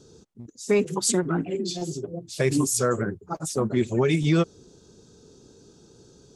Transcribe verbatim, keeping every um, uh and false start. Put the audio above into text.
Faithful servant. Faithful servant. So beautiful. What do you